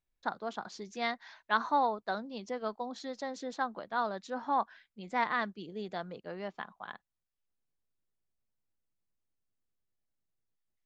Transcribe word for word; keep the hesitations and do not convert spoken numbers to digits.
少多少时间，然后等你这个公司正式上轨道了之后，你再按比例的每个月返还。